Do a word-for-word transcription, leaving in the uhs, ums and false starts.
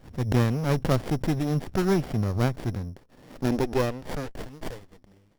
Again I trusted to the inspiration of accident, and again fortune favored me.